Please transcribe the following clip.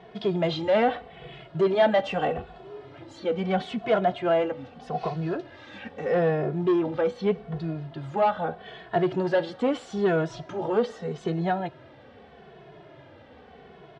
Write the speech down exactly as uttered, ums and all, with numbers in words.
et imaginaire, des liens naturels. S'il y a des liens supernaturels, c'est encore mieux. Euh, mais on va essayer de, de voir euh, avec nos invités si, euh, si pour eux, ces, ces liens